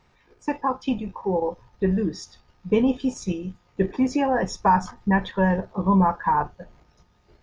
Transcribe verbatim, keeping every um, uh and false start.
Cette partie du cours de l'Oust bénéficie de plusieurs espaces naturels remarquables.